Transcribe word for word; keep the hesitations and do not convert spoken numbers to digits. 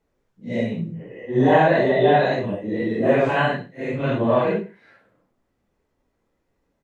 يعني اللعبة لا اللعبة أجمل، اللعبة فعلًا أجمل بمراحل.